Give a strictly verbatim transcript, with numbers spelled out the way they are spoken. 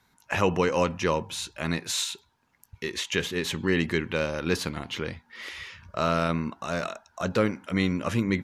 Hellboy Odd Jobs, and it's it's just it's a really good uh, listen actually. Um, I I don't I mean I think